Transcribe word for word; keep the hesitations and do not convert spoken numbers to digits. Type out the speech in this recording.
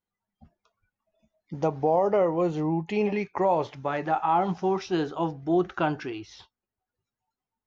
The border was routinely crossed by the armed forces of both countries.